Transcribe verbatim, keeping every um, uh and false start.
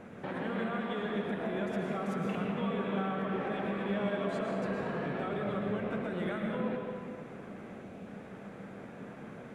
Esta actividad se está asentando en la Facultad de Ingeniería de los Andes. Está abriendo la puerta, está llegando.